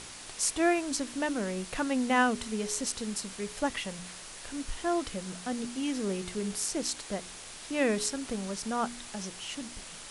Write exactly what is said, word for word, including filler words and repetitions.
Stirrings of memory, coming now to the assistance of reflection, compelled him uneasily to insist that here something was not as it should be.